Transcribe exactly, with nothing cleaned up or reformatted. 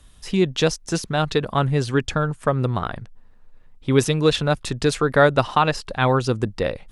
he had just dismounted on his return from the mine. He was English enough to disregard the hottest hours of the day.